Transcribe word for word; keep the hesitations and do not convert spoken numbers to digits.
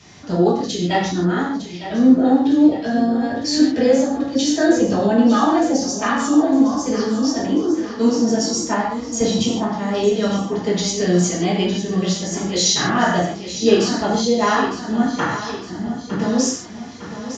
Então, outra atividade na mata é um encontro uh, surpresa a curta distância. Então, o animal vai se assustar, assim como nós, seres humanos, também vamos nos assustar se a gente encontrar ele a uma curta distância, né, dentro de uma vegetação fechada, e aí isso pode gerar um ataque. Então, os